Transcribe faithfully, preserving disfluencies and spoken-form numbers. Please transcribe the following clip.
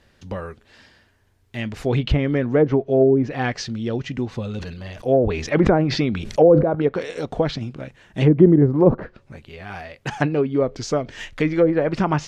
And before he came in, Reginald always asked me, yo, what you do for a living, man? Always. Every time he see me, always got me a, a question. He'd be like, and he'll give me this look. Like, yeah, all right. I know you up to something. Because you go, every time I